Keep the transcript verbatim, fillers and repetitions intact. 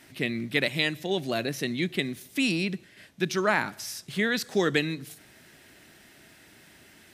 can get a handful of lettuce and you can feed the giraffes. Here is Corbin